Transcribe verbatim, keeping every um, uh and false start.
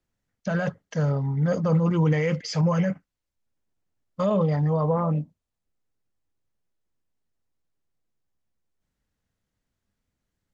ثلاث نقدر نقول ولايات بيسموها هناك. اه يعني هو عبارة عن.